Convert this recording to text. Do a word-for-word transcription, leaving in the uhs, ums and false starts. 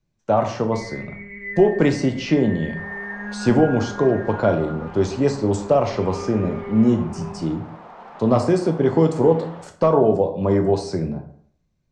старшего сына. По пресечении всего мужского поколения, то есть если у старшего сына нет детей, то наследство переходит в род второго моего сына.